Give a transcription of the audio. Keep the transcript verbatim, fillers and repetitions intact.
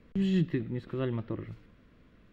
Ты мне сказали мотор же.